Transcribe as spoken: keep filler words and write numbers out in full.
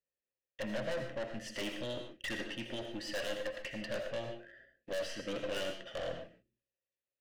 Another important staple to the people who settled at Kintampo was the oil palm.